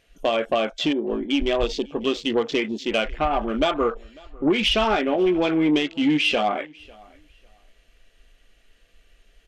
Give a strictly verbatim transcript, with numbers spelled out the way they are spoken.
five five two, or email us at publicity works agency dot com. Remember, we shine only when we make you shine.